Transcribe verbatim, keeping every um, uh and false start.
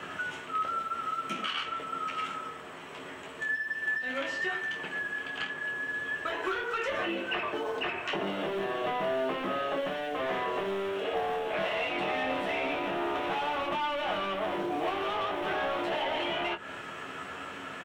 가시죠. 빨리 불을 끄자.